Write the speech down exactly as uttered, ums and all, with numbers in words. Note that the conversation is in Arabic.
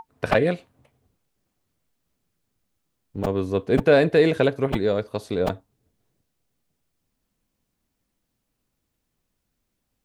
تخيل. ما بالظبط، انت انت ايه اللي خلاك تروح للاي اي، تخصص الاي اي؟